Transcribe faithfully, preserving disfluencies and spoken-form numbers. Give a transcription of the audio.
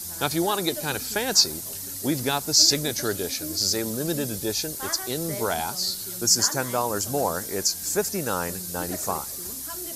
Now, if you want to get kind of fancy, we've got the Signature Edition. This is a limited edition. It's in brass. This is ten dollars more. It's fifty-nine ninety-five.